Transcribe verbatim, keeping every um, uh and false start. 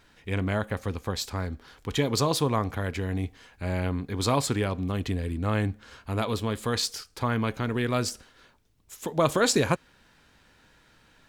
in America for the first time. But yeah, it was also a long car journey. Um, it was also the album nineteen eighty-nine, and that was my first time I kind of realised, well, firstly I had